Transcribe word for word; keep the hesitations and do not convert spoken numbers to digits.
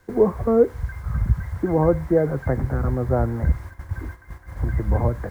बहुत बहुत ज़्यादा थक जा रहा मज़ा नहीं, मुझे बहुत